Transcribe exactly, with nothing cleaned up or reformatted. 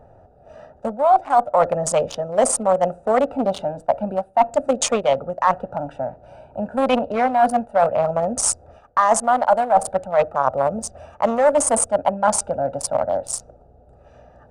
The World Health Organization lists more than forty conditions that can be effectively treated with acupuncture, including ear, nose, and throat ailments, asthma and other respiratory problems, and nervous system and muscular disorders.